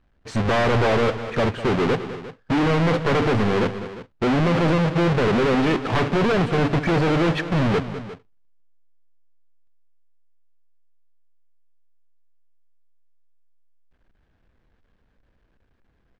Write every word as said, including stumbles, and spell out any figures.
Siz bağıra bağıra şarkı söylüyorlar. Bir inanılmaz para kazanıyorlar. Ve bundan kazandıkları paralar önce hakları yani sonuçta piyasada çıkmıyor.